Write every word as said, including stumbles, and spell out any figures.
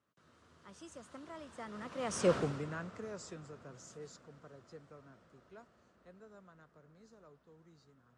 Així, si estem realitzant una creació combinant creacions de tercers, com per exemple un article, hem de demanar permís a l'autor original.